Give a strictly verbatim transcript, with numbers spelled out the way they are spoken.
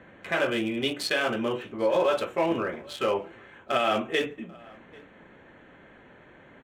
kind of a unique sound, and most people go, oh, that's a phone ringing. So um, it